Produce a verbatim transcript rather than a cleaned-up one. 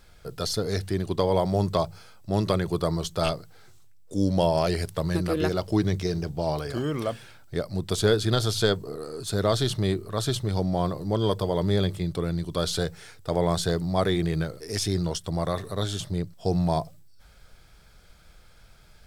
Tässä ehtii niin kuin tavallaan monta, monta niin kuin tämmöistä kuumaa aihetta mennä no vielä kuitenkin ennen vaaleja. Kyllä. Ja, mutta se, sinänsä se, se rasismi, rasismihomma on monella tavalla mielenkiintoinen, niin kuin, tai se tavallaan se Marinin esiin nostama rasismihomma